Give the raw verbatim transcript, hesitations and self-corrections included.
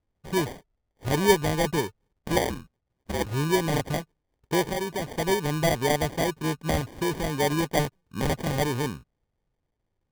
শেষ हरियो गाँगाको प्लान र भुइँले माछा पोखरीका सबैभन्दा व्यावसायिक रूपमा शोषण गरिएका माछाहरू हुन्।